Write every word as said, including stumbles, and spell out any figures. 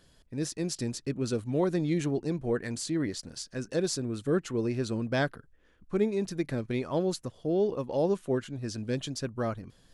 In this instance, it was of more than usual import and seriousness, as Edison was virtually his own backer, putting into the company almost the whole of all the fortune his inventions had brought him.